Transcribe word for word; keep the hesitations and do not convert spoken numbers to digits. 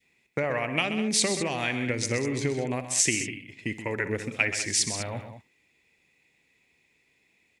"There are none so blind as those who will not see," he quoted with an icy smile.